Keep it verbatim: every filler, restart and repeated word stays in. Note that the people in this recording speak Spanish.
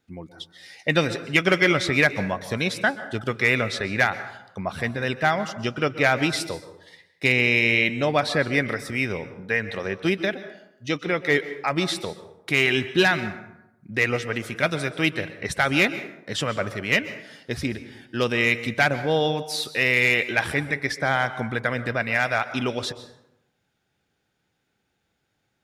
multas. Entonces, yo creo que Elon seguirá como accionista, yo creo que Elon seguirá como agente del caos, yo creo que ha visto que no va a ser bien recibido dentro de Twitter, yo creo que ha visto que el plan de los verificados de Twitter está bien, eso me parece bien, es decir, lo de quitar bots, eh, la gente que está completamente baneada y luego se...